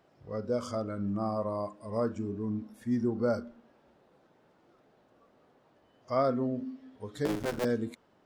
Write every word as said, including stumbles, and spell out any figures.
ودخل النار رجل في ذباب. قالوا: وكيف ذلك؟